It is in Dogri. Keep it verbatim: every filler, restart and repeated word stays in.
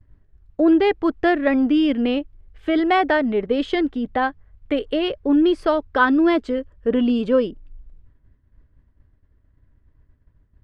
उं'दे पुत्तर रणधीर ने फिल्मै दा निर्देशन कीता ते एह् उन्नी सौ कानुए च रिलीज होई।